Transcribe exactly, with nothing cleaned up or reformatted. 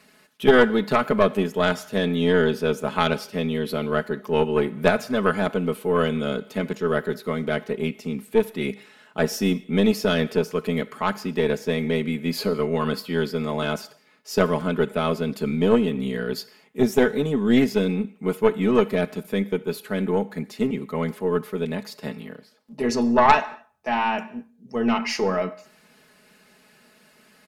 Jared, we talk about these last ten years as the hottest ten years on record globally. That's never happened before in the temperature records going back to eighteen fifty. I see many scientists looking at proxy data saying maybe these are the warmest years in the last several hundred thousand to million years. Is there any reason with what you look at to think that this trend won't continue going forward for the next ten years? There's a lot that we're not sure of.